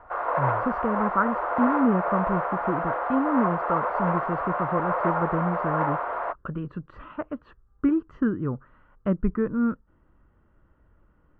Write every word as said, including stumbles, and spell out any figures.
så skaber det faktisk endnu mere kompleksitet og endnu mere støj, som vi så skal forholde os til, hvordan vi så er det. Og det er totalt spildtid jo, at begynde